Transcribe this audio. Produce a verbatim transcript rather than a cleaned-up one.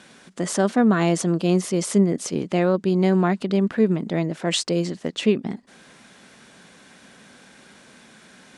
If the sulfur-miasm gains the ascendancy, there will be no marked improvement during the first days of the treatment.